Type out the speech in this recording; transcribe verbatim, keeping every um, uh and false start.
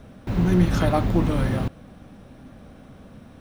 ไม่มีใครรักกูเลยอ่ะ